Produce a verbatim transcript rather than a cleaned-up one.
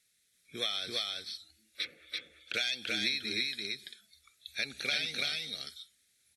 He was, he was trying to read it and crying, crying also.